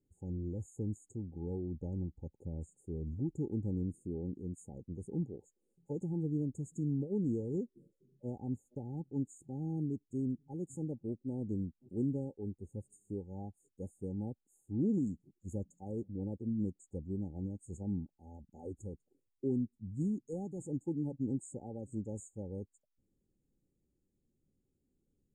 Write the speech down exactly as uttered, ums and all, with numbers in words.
von Lessons to Grow, deinem Podcast für gute Unternehmensführung in Zeiten des Umbruchs. Heute haben wir wieder ein Testimonial äh, am Start, und zwar mit dem Alexander Bogner, dem Gründer und Geschäftsführer der Firma Truly, die seit drei Monaten mit der Bruna Ranja zusammenarbeitet. Und wie er das empfunden hat, mit uns zu arbeiten, das verrät